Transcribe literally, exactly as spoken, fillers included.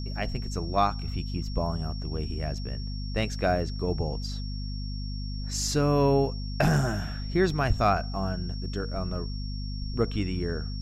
I think it's a lock if he keeps balling out the way he has been. Thanks, guys. Go Bolts. So here's my thought on the on the Rookie of the Year